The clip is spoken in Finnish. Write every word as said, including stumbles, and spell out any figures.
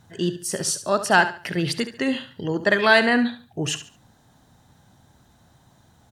itses? Oot sä kristitty, luterilainen, usko?